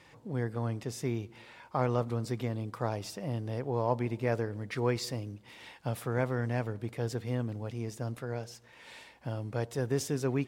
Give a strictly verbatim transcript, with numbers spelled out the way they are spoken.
we're going to see our loved ones again in Christ, and it will all be together and rejoicing uh, forever and ever because of Him and what He has done for us. Um, but uh, this is a week